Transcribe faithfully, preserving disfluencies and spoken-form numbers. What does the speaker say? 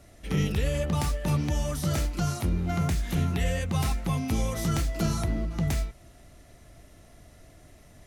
И небо поможет нам, небо поможет нам.